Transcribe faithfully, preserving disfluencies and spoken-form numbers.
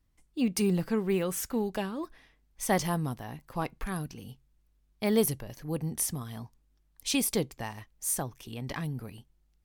"You do look a real schoolgirl," said her mother quite proudly. Elizabeth wouldn't smile. She stood there, sulky and angry.